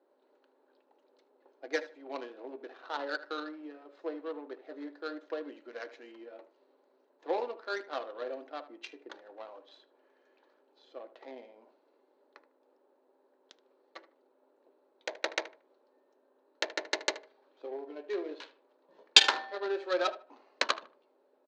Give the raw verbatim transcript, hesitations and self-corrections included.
I guess if you wanted a little bit higher curry uh, flavor, a little bit heavier curry flavor, you could actually uh, throw a little curry powder right on top of your chicken there while it's sauteing. So what we're going to do is cover this right up.